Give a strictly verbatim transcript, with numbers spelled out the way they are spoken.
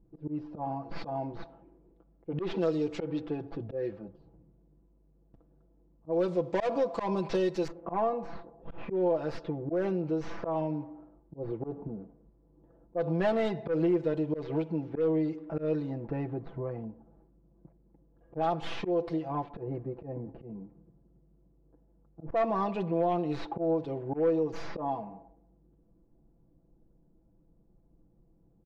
three psalms traditionally attributed to David. However, Bible commentators aren't sure as to when this psalm was written, but many believe that it was written very early in David's reign, perhaps shortly after he became king. And Psalm one hundred one is called a royal psalm.